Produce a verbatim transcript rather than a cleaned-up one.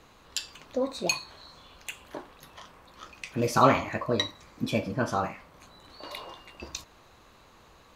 多吃啊！还没烧来，还可以，以前经常烧来。